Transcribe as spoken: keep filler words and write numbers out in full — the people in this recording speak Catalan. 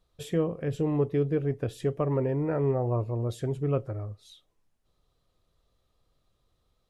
és un motiu d'irritació permanent en les relacions bilaterals.